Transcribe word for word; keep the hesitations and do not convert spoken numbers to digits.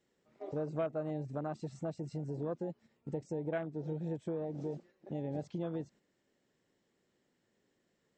która jest warta, nie wiem, z dwanaście szesnaście tysięcy złotych i tak sobie grałem, to trochę się czuję jakby, nie wiem, jaskiniowiec